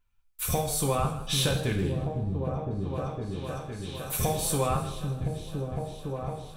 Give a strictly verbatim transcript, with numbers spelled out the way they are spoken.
François Châtelet. François